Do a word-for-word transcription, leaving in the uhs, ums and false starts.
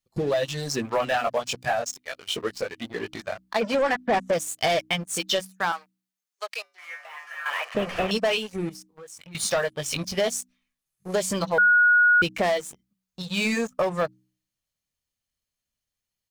cool edges and run down a bunch of paths together. So we're excited to hear to do that. I do want to preface and, and say just from looking through your background, I think anybody who's listening, who started listening to this, listen the whole because you've over